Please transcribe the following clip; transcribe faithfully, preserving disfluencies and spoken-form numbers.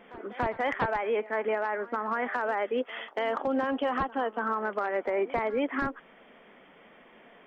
سایت‌های خبری ایتالیا و روزنامه‌های خبری خوندم که حتی اتهام واردای جدید هم